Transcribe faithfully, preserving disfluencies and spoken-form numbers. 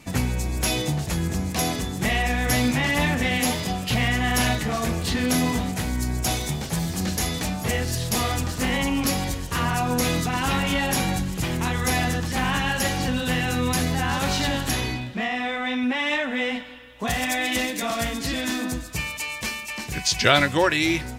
Mary, Mary, can I go to this one thing I would buy you? I'd rather die than to live without you. Mary, Mary, where are you going to? It's John and Gordy